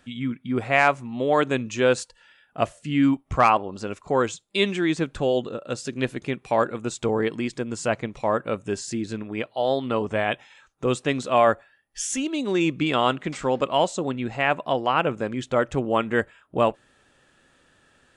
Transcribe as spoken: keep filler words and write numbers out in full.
You you have more than just a few problems. And of course, injuries have told a significant part of the story, at least in the second part of this season. We all know that. Those things are seemingly beyond control, but also when you have a lot of them, you start to wonder, well,